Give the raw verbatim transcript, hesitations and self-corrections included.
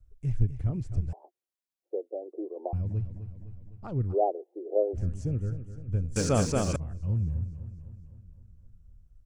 If it comes to that, said Vancouver mildly, I would rather see Harrington senator than son of our own men.